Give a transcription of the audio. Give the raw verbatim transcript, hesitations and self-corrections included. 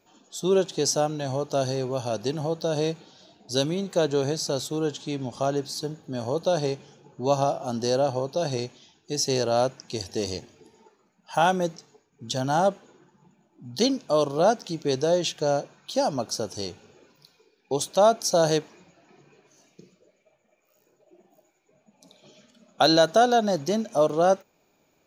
सूरज के सामने होता है वह दिन होता है, ज़मीन का जो हिस्सा सूरज की मुखालिफ सिमत में होता है वह अंधेरा होता है, इसे रात कहते हैं। हामिद, जनाब, दिन और रात की पैदाइश का क्या मकसद है? उस्ताद साहिब, अल्लाह ताला ने दिन और रात